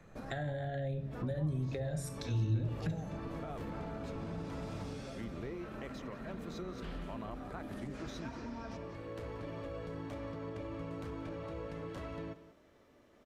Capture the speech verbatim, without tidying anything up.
はい、何が好き？ We lay extra emphasis on our packaging procedure.